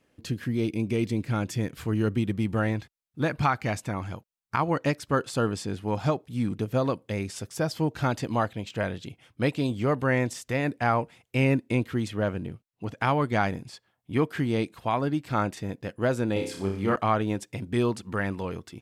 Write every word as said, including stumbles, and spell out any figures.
to create engaging content for your B two B brand? Let Podcast Town help. Our expert services will help you develop a successful content marketing strategy, making your brand stand out and increase revenue. With our guidance, you'll create quality content that resonates with your audience and builds brand loyalty.